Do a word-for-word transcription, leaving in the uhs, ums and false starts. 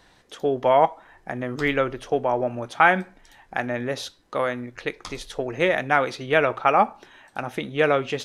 toolbar and then reload the toolbar one more time, and then let's go and click this tool here, and now it's a yellow color, and I think yellow just